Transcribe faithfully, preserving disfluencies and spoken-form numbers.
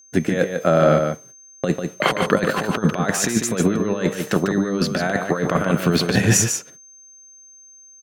to get uh like like corporate, like corporate box seats. Like we were like three rows back, right behind first base.